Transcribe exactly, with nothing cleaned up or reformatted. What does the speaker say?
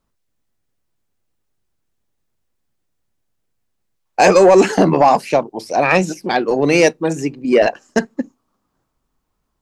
أيوة والله ما بعرفش ارقص، انا عايز اسمع الاغنيه اتمزج بيها.